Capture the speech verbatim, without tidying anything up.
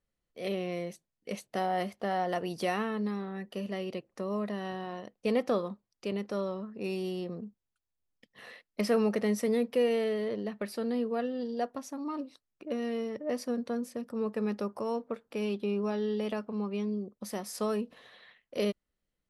Eh, está, está la villana, que es la directora. Tiene todo, tiene todo. Y eso como que te enseña que las personas igual la pasan mal. Eh, eso entonces como que me tocó porque yo igual era como bien, o sea, soy.